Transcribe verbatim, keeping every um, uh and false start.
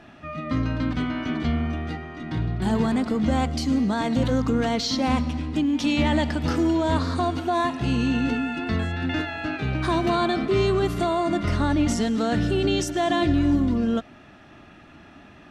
I wanna go back to my little grass shack in Kealakekua, Hawaii. I wanna be with all the Connies and Vahinis that I knew.